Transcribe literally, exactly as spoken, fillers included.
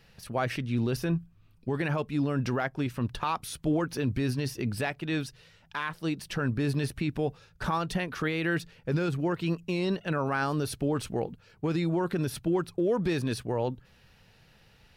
So why should you listen? We're going to help you learn directly from top sports and business executives, athletes turned business people, content creators, and those working in and around the sports world. Whether you work in the sports or business world,